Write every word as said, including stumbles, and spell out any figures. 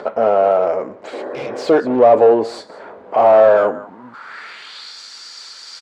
uh, certain levels are